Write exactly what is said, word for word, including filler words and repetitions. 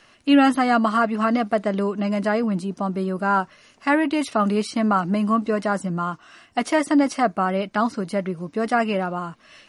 အီရန်ဆိုင်ရာမဟာဗျူဟာနဲ့ပတ်သက်လို့နိုင်ငံခြားရေးဝန်ကြီး Pompeo က Heritage Foundation မှာမိန့်ခွန်းပြောကြားစဉ်မှာအချက် ၁၂ ချက်ပါတဲ့တောင်းဆိုချက်တွေကိုပြောကြားခဲ့တာပါ